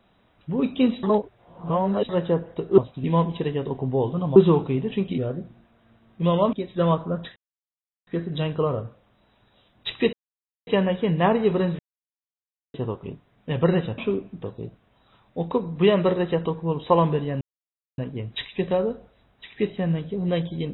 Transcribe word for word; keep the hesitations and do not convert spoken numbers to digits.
Bu ikkinchi imomlar ikki rakatda o'qidi. Imom ikki rakat o'qib bo'ldi, namoz o'zi o'qiydi, chunki imom ham ikkinchi jamoat bilan chiqib ketib jang qiladi. Chiqib ketgandan keyin nariga birinchi rakat o'qiydi. E, bir rakat shu o'qiydi. O'qib, bu ham bir rakat o'qib bo'lib salom bergandan keyin chiqib ketadi. Chiqib ketgandan keyin undan keyin